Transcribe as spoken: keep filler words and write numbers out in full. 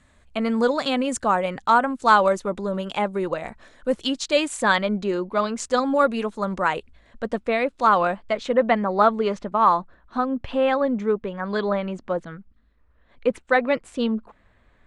And in little Annie's garden, autumn flowers were blooming everywhere, with each day's sun and dew growing still more beautiful and bright. But the fairy flower, that should have been the loveliest of all, hung pale and drooping on little Annie's bosom. Its fragrance seemed